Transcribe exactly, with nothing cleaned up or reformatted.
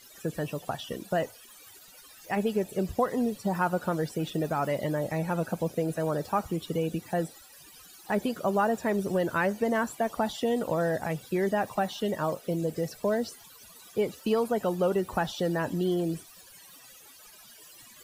existential question. But I think it's important to have a conversation about it. And I, I have a couple things I want to talk through today, because I think a lot of times when I've been asked that question, or I hear that question out in the discourse, it feels like a loaded question that means